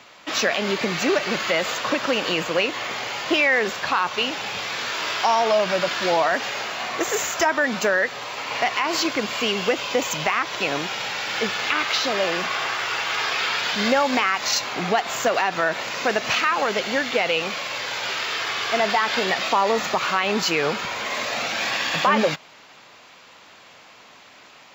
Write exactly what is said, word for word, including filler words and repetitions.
And you can do it with this quickly and easily. Here's coffee all over the floor. This is stubborn dirt that, as you can see with this vacuum, is actually no match whatsoever for the power that you're getting in a vacuum that follows behind you. By the way,